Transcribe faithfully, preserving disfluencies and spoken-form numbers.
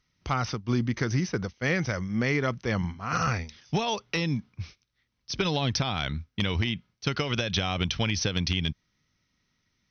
possibly, because he said the fans have made up their minds. Well, and it's been a long time. You know, he took over that job in twenty seventeen and